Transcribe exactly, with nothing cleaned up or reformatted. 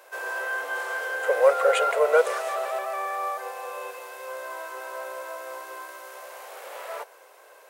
from one person to another.